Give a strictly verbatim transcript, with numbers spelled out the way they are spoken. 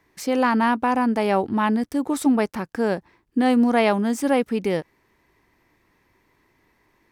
गंसे लाना बारान्दायाव मानोथो गसंबाय थाखो, नै मुरायावनो जिरायफैदो।